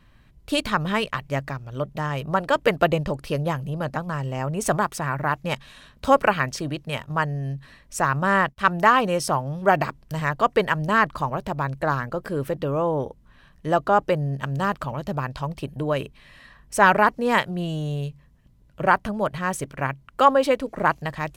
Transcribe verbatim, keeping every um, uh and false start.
ที่ทำให้อาชญากรรมมันลดได้มันก็เป็นประเด็นถกเถียงอย่างนี้มาตั้งนานแล้วนี่สำหรับสหรัฐเนี่ยโทษประหารชีวิตเนี่ยมันสามารถทำได้ในสองระดับนะคะก็เป็นอำนาจของรัฐบาลกลางก็คือ Federal แล้วก็เป็นอำนาจของรัฐบาลท้องถิ่นด้วยสหรัฐเนี่ยมีรัฐทั้งหมดห้าสิบรัฐก็ไม่ใช่ทุกรัฐนะคะ